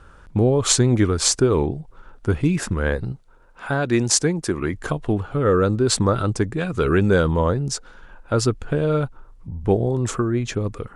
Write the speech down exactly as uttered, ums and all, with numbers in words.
More singular still, the heathman had instinctively coupled her and this man together in their minds as a pair born for each other.